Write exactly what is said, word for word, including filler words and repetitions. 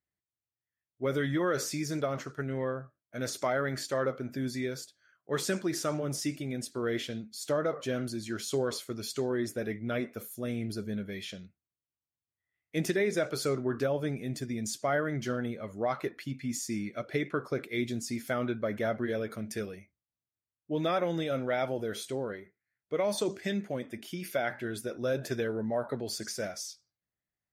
Whether you're a seasoned entrepreneur, an aspiring startup enthusiast, or simply someone seeking inspiration, Startup Gems is your source for the stories that ignite the flames of innovation. In today's episode, we're delving into the inspiring journey of Rocket P P C, a pay-per-click agency founded by Gabriele Contilli. We'll not only unravel their story, but also pinpoint the key factors that led to their remarkable success.